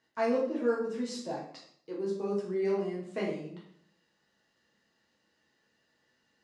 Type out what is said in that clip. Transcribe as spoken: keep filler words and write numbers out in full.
I looked at her with respect. It was both real and feigned.